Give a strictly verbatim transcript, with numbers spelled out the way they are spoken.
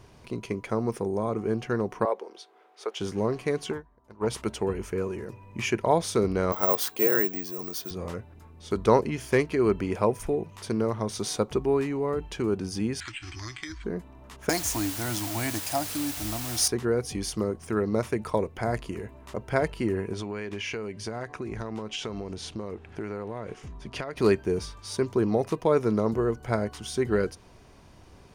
can come with a lot of internal problems, such as lung cancer and respiratory failure. You should also know how scary these illnesses are. So don't you think it would be helpful to know how susceptible you are to a disease such as lung cancer? Thankfully, there is a way to calculate the number of cigarettes you smoke through a method called a pack year. A pack year is a way to show exactly how much someone has smoked through their life. To calculate this, simply multiply the number of packs of cigarettes